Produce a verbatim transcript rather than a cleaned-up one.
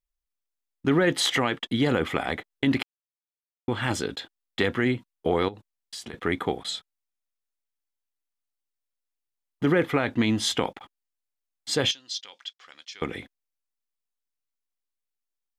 The red striped yellow flag indicates hazard, debris, oil, slippery course. The red flag means stop. Session stopped prematurely.